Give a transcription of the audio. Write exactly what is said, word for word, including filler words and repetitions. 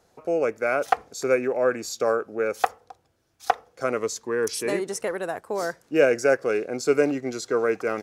like that, so that you already start with kind of a square shape. So you just get rid of that core. Yeah, exactly. And so then you can just go right down